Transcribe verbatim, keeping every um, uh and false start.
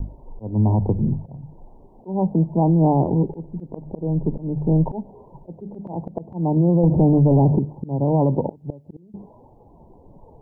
má to význam. Súhlasím s vami a určite podporujem túto myšlienku. Etiketa ako taká má neuveriteľne veľa tých smerov alebo odvetví.